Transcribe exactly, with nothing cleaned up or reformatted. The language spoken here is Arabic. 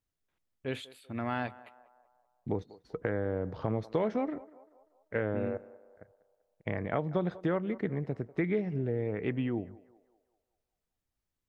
قشطة انا معاك. بص، آه ب خمستاشر، آه امم يعني افضل اختيار ليك ان انت تتجه ل اي بي يو.